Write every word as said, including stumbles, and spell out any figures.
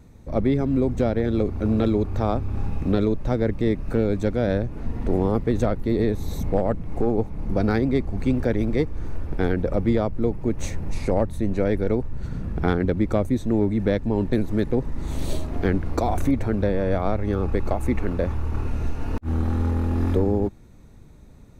अभी हम लोग जा रहे हैं नलोथा नलोथा करके एक जगह है, तो वहाँ पे जाके स्पॉट को बनाएंगे, कुकिंग करेंगे। एंड अभी आप लोग कुछ शॉट्स एंजॉय करो। एंड अभी काफ़ी स्नो होगी बैक माउंटेन्स में तो, एंड काफ़ी ठंड है यार, यहाँ पे काफ़ी ठंड है। तो